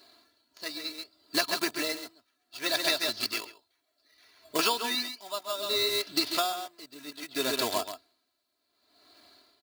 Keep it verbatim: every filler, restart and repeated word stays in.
Ça y est, la coupe est pleine, je vais la faire cette vidéo. Aujourd'hui, on va parler des femmes et de l'étude de la Torah.